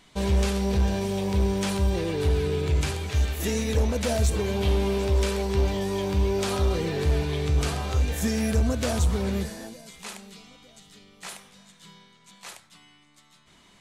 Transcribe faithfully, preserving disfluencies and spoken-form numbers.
Feet on my dashboard. Feet on my dashboard.